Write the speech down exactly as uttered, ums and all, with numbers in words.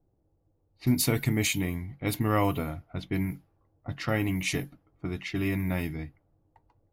Since her commissioning, "Esmeralda" has been a training ship for the Chilean Navy.